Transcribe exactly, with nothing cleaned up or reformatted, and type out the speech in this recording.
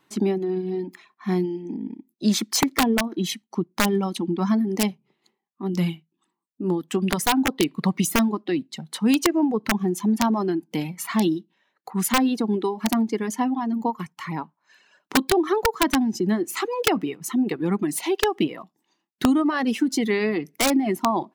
지면은 한 이십칠 달러, 이십구 달러 정도 하는데, 어, 네. 뭐 좀 더 싼 것도 있고 더 비싼 것도 있죠. 저희 집은 보통 한 삼, 사만 원대 사이, 그 사이 정도 화장지를 사용하는 것 같아요. 보통 한국 화장지는 삼 겹이에요. 삼 겹. 여러분 세 겹이에요. 두루마리 휴지를 떼내서